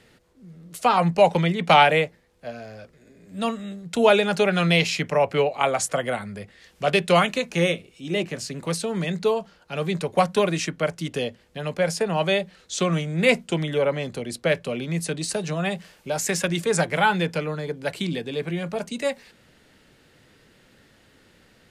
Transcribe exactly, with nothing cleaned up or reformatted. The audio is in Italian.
fa un po' come gli pare, eh, non, tu allenatore non esci proprio alla stragrande. Va detto anche che i Lakers in questo momento hanno vinto quattordici partite, ne hanno perse nove, sono in netto miglioramento rispetto all'inizio di stagione, la stessa difesa, grande tallone d'Achille delle prime partite.